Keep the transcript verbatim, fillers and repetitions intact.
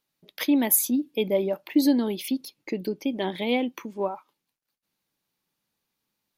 Cette primatie est d'ailleurs plus honorifique que dotée d'un réel pouvoir.